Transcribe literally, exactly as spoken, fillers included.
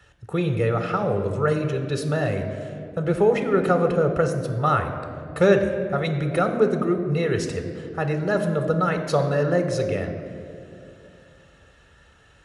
The queen gave a howl of rage and dismay, and before she recovered her presence of mind, Curdie, having begun with the group nearest him, had eleven of the knights on their legs again.